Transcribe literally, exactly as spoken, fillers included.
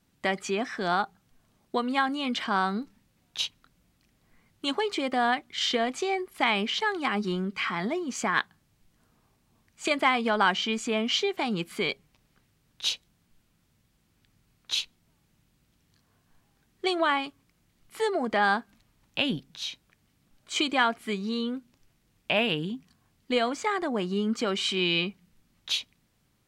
的结合，我们要念成 ch。 你会觉得舌尖在上牙龈弹了一下。现在由老师先示范一次 ch ch。 另外，字母的 h 去掉子音 a， 留下的尾音就是 ch